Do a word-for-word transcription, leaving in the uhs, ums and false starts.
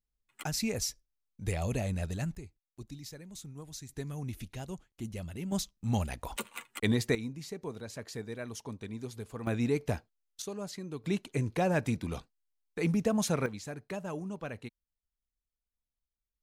Así es. De ahora en adelante, utilizaremos un nuevo sistema unificado que llamaremos Mónaco. En este índice podrás acceder a los contenidos de forma directa, solo haciendo clic en cada título. Te invitamos a revisar cada uno para que